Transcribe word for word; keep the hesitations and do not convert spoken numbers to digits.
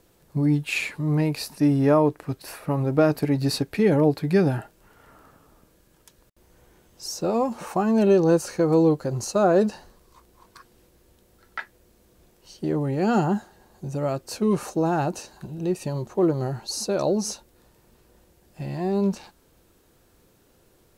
which makes the output from the battery disappear altogether. So finally let's have a look inside. Here we are. There are two flat lithium polymer cells, and